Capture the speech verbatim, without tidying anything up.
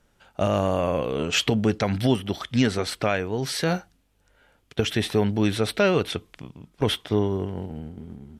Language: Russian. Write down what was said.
чтобы там воздух не застаивался, потому что если он будет застаиваться, просто